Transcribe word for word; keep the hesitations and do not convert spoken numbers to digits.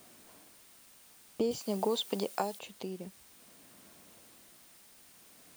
песня господи а четыре